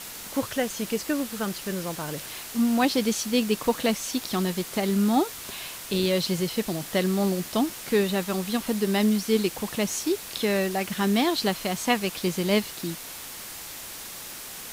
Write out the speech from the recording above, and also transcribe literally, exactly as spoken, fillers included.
Cours classiques, est-ce que vous pouvez un petit peu nous en parler? Moi, j'ai décidé que des cours classiques, il y en avait tellement, et je les ai fait pendant tellement longtemps que j'avais envie en fait de m'amuser. Les cours classiques, la grammaire, je la fais assez avec les élèves qui